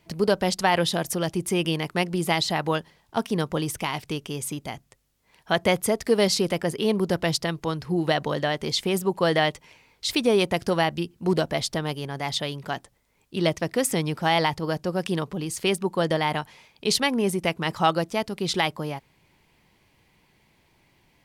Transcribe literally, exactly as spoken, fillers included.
Budapest városarculati cégének megbízásából a Kinopolis Kft. Készített. Ha tetszett, kövessétek az én budapesten pont hu weboldalt és Facebook oldalt, s figyeljétek további Budapeste megénadásainkat. Illetve köszönjük, ha ellátogattok a Kinopolis Facebook oldalára, és megnézitek, meghallgatjátok és lájkoljátok.